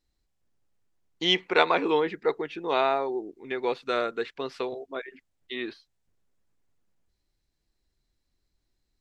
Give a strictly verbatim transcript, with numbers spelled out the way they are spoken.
ir pra mais longe pra continuar o, o negócio da, da expansão marítima. Isso.